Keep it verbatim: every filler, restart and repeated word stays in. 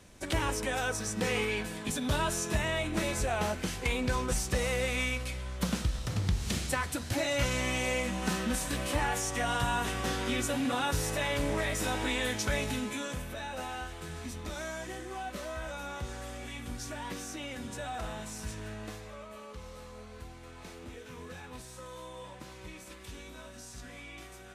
Casca's his name, he's a Mustang wizard, ain't no mistake. Doctor Payne, Mister Casca, he's a Mustang racer, beer drinking good fella. He's burning rubber, leaving tracks in dust.